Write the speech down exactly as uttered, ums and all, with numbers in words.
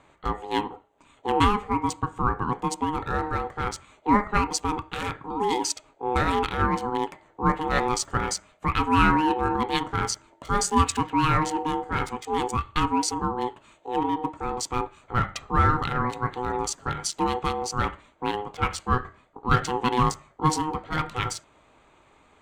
of you. You may have heard this before, but with this being an online class, you're required to spend at least nine hours a week working on this class for every hour you normally be in class, plus the extra three hours you'll be in class, which means that every single week you need to plan to spend about twelve hours working on this class, doing things like reading the textbook, watching videos, listening to podcasts,